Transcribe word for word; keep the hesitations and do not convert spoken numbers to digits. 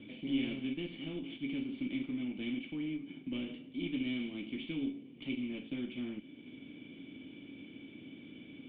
Yeah, this helps because of some incremental damage for you, but even then, like, you're still taking that third turn